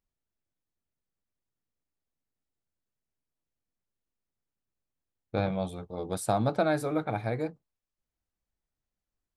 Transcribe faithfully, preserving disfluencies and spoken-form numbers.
فاهم قصدك اه، بس عامة عايز اقول لك على حاجة.